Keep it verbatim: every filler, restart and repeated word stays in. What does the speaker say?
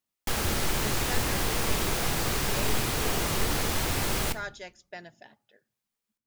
The center is the project's benefactor.